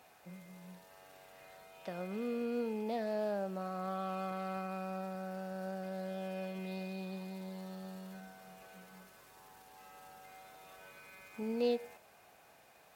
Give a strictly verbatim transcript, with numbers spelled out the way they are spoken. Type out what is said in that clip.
तं नमामि नित्यं